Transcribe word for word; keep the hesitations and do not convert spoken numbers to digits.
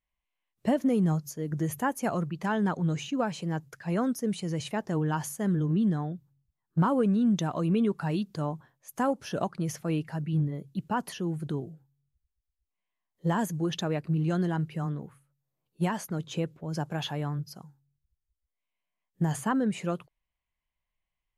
Pewnej nocy, gdy stacja orbitalna unosiła się nad tkającym się ze świateł lasem Luminą, mały ninja o imieniu Kaito stał przy oknie swojej kabiny i patrzył w dół. Las błyszczał jak miliony lampionów, jasno, ciepło, zapraszająco. Na samym środku